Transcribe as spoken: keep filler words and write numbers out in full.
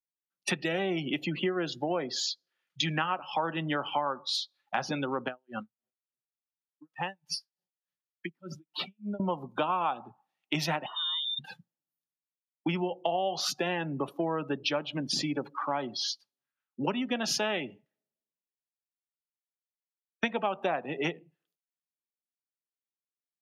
Today, if you hear his voice, do not harden your hearts as in the rebellion. Repent, because the kingdom of God is at hand. We will all stand before the judgment seat of Christ. What are you going to say? Think about that. It, it,